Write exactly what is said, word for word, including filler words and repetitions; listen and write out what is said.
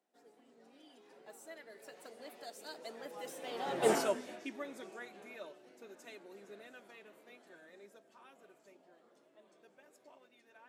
We need a senator to, to lift us up and lift this state up. And so he brings a great deal to the table. He's an innovative thinker, and he's a positive thinker. And the best quality that I